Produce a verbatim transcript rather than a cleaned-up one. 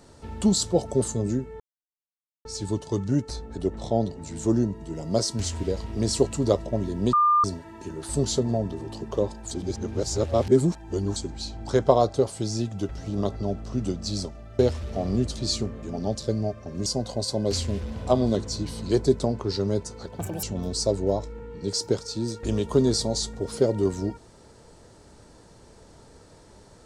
Tous sports confondus, si votre but est de prendre du volume, de la masse musculaire, mais surtout d'apprendre les mécanismes et le fonctionnement de votre corps, vous nous celui-ci. Préparateur physique depuis maintenant plus de dix ans. En nutrition et en entraînement, en mille transformation à mon actif, il était temps que je mette à contribution mon savoir, mon expertise et mes connaissances pour faire de vous